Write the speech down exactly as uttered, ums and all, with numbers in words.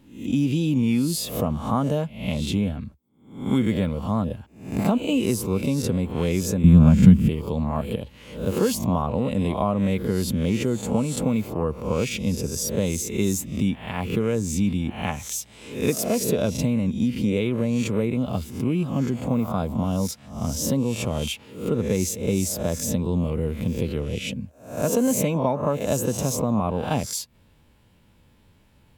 E V news from Honda and G M. We begin with Honda. The company is looking to make waves in the electric vehicle market. The first model in the automaker's major twenty twenty-four push into the space is the Acura Z D X. It expects to obtain an E P A range rating of three hundred twenty-five miles on a single charge for the base A-spec single-motor configuration. That's in the same ballpark as the Tesla Model X.